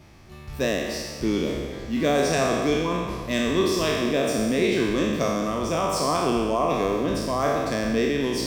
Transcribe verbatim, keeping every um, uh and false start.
Thanks, Buddha. You guys have a good one, and it looks like we got some major wind coming. I was outside a little while ago. The wind's five to ten, maybe a little